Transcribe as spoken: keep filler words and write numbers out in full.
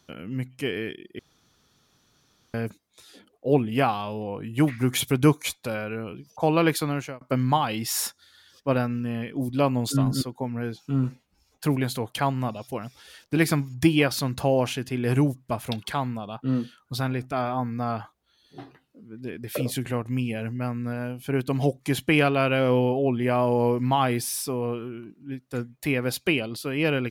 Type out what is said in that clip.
mycket eh, olja och jordbruksprodukter. Kolla liksom när du köper majs, vad den är odlad någonstans, mm. så kommer det mm. troligen stå Kanada på den. Det är liksom det som tar sig till Europa från Kanada. Mm. Och sen lite andra, det, det finns ju klart mer, men förutom hockeyspelare och olja och majs och lite tv-spel så är det liksom